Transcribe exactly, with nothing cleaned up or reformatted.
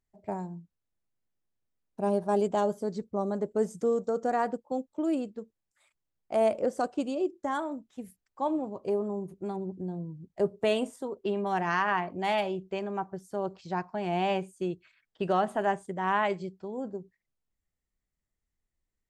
para para revalidar o seu diploma depois do doutorado concluído. É, eu só queria, então, que, como eu não, não, não eu penso em morar, né, e tendo uma pessoa que já conhece, que gosta da cidade e tudo,